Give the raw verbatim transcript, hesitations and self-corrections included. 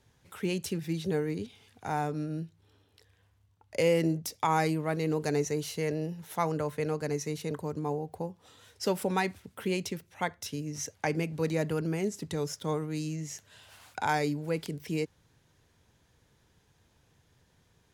creative visionary. Um, and I run an organization, founder of an organization called Mawoko. So for my creative practice, I make body adornments to tell stories. I work in theater.